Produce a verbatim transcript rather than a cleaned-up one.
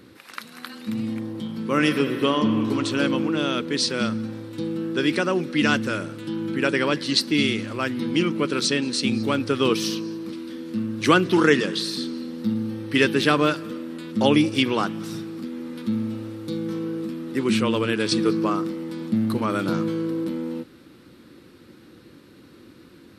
Bona nit a tothom. Començarem amb una peça dedicada a un pirata, un pirata que va existir l'any mil quatre-cents cinquanta-dos. Joan Torrelles piratejava oli i blat. Diu això a l'Havanera, si tot va com ha d'anar.